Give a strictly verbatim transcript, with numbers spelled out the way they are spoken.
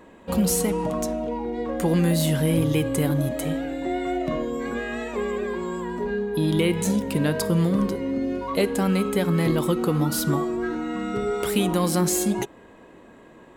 Concept pour mesurer l'éternité. Il est dit que notre monde est un éternel recommencement, pris dans un cycle